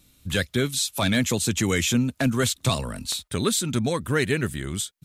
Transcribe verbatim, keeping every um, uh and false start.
objectives, financial situation, and risk tolerance. To listen to more great interviews,